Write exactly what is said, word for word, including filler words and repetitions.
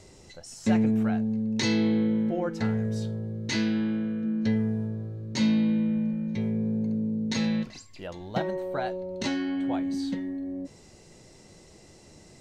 the second fret, four times. The eleventh fret, twice.